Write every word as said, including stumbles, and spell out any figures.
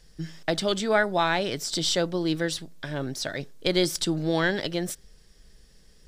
I told you our why. It's to show believers, um, sorry, it is to warn against